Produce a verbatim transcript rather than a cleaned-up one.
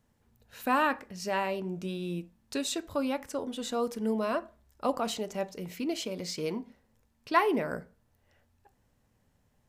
Vaak zijn die tussenprojecten, om ze zo te noemen, ook als je het hebt in financiële zin, kleiner.